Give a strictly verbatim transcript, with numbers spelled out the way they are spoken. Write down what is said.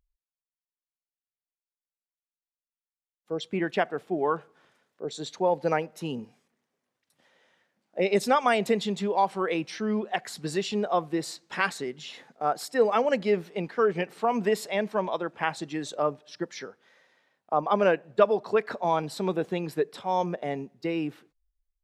First Peter chapter four, verses twelve to nineteen. It's not my intention to offer a true exposition of this passage. Uh, still, I want to give encouragement from this and from other passages of Scripture. Um, I'm going to double-click on some of the things that Tom and Dave